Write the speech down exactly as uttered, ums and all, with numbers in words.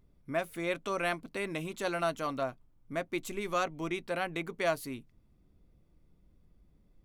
ਮੈਂ ਫਿਰ ਤੋਂ ਰੈਂਪ 'ਤੇ ਨਹੀਂ ਚੱਲਣਾ ਚਾਹੁੰਦਾ। ਮੈਂ ਪਿਛਲੀ ਵਾਰ ਬੁਰੀ ਤਰ੍ਹਾਂ ਡਿੱਗ ਪਿਆ ਸੀ।